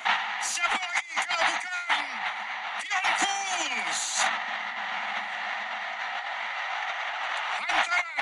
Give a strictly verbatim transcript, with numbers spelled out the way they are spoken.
Siapa lagi kalau bukan Dion Pools. Lantaran